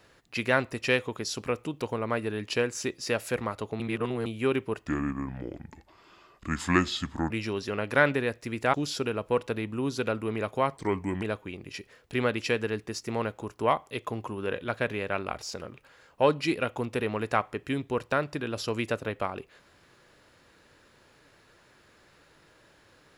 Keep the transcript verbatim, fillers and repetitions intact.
gigante ceco che soprattutto con la maglia del Chelsea si è affermato come uno dei migliori portieri del mondo. Riflessi prodigiosi, una grande reattività fusso della porta dei Blues dal duemilaquattro al duemilaquindici, prima di cedere il testimone a Courtois e concludere la carriera all'Arsenal. Oggi racconteremo le tappe più importanti della sua vita tra i pali.